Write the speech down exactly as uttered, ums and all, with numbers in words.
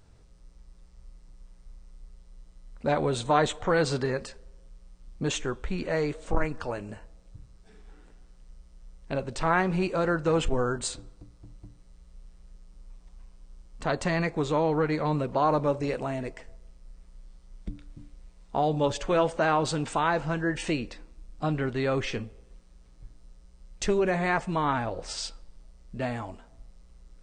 That was Vice President Mister P A Franklin. And at the time he uttered those words, Titanic was already on the bottom of the Atlantic, almost twelve thousand five hundred feet under the ocean, two and a half miles down.